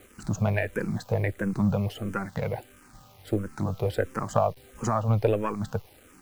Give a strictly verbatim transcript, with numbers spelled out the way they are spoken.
menetelmistä ja niiden tuntemus on tärkeää suunnittelutyössä, että osaa, osaa suunnitella valmista